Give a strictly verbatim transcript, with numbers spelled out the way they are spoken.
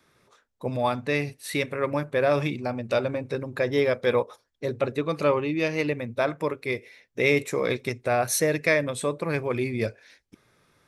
como antes siempre lo hemos esperado y lamentablemente nunca llega, pero el partido contra Bolivia es elemental porque de hecho el que está cerca de nosotros es Bolivia